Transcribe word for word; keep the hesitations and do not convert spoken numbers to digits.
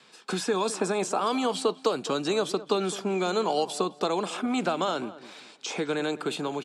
글쎄요, 세상에 싸움이 없었던, 전쟁이 없었던 순간은 없었더라고는 합니다만 최근에는 그것이 너무